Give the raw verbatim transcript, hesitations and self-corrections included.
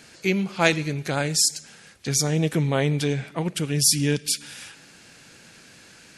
im Heiligen Geist, der seine Gemeinde autorisiert,